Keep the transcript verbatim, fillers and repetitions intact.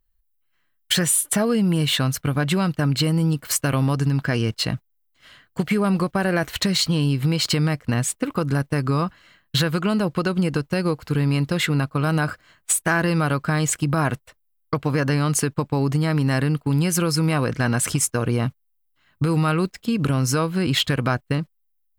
Przez cały miesiąc prowadziłam tam dziennik w staromodnym kajecie. Kupiłam go parę lat wcześniej w mieście Meknes tylko dlatego, że wyglądał podobnie do tego, który miętosił na kolanach stary marokański bard, opowiadający popołudniami na rynku niezrozumiałe dla nas historie. Był malutki, brązowy i szczerbaty,